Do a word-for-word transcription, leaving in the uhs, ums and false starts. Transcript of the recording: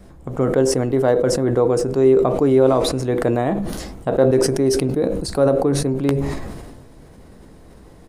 आप total seventy five percent withdraw कर सकते हो। तो ये आपको ये वाला ऑप्शन सेलेक्ट करना है। यहाँ पे आप देख सकते हो स्क्रीन पे। उसके बाद आपको सिंपली